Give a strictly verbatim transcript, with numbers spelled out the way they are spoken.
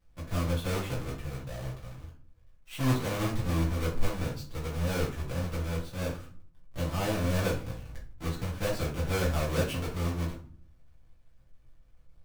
and conversation between Dalton. She was going to move her repugnance to the marriage with Ember herself, and I am American was confessing to her how wretched it was.